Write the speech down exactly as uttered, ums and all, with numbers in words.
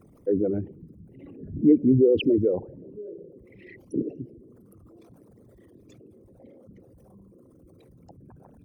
are gonna. You, you girls may go.